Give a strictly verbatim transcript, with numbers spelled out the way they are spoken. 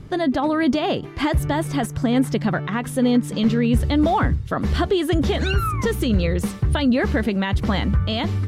than a dollar a day. Pets Best has plans to cover accidents, injuries, and more, from puppies and kittens to seniors. Find your perfect match plan and